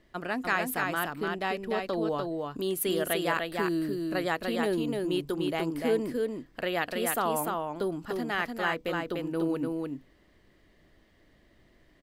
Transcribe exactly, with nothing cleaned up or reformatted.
ร่างกายสามารถขึ้นได้ทั่วตัวมีสี่ระยะคือระยะที่หนึ่งมีตุ่มแดงขึ้นระยะที่สองตุ่มพัฒนากลายเป็นตุ่มนูน